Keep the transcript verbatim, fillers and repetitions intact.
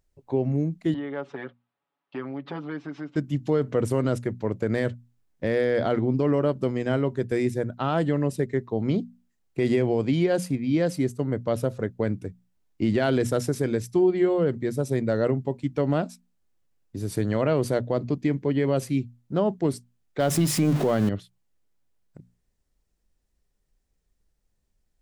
común que llega a ser que muchas veces este tipo de personas que por tener eh, algún dolor abdominal lo que te dicen, ah, yo no sé qué comí, que llevo días y días y esto me pasa frecuente. Y ya les haces el estudio, empiezas a indagar un poquito más. Dice, señora, o sea, ¿cuánto tiempo lleva así? No, pues casi cinco años.